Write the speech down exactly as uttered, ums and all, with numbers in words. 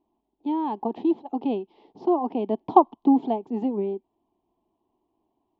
Yeah, got three flag. Okay, so okay, the top two flags, is it red?